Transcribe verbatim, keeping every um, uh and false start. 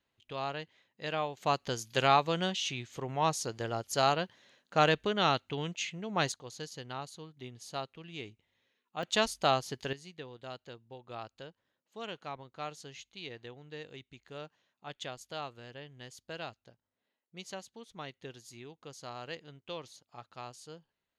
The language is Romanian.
Era o fată zdravănă și frumoasă de la țară, care până atunci nu mai scosese nasul din satul ei. Aceasta se trezi deodată bogată, fără ca măcar să știe de unde îi pică această avere nesperată. Mi s-a spus mai târziu că s-a reîntors acasă